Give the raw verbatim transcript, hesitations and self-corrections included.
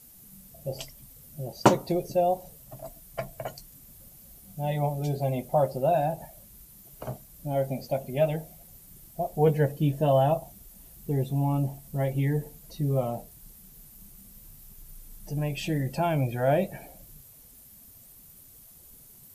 just it'll stick to itself. Now you won't lose any parts of that. Now everything's stuck together. Oh, Woodruff key fell out. There's one right here to uh, to make sure your timing's right.